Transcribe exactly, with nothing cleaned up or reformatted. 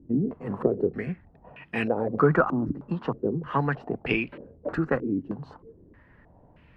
in front of me, and I'm going to ask each of them how much they paid to their agents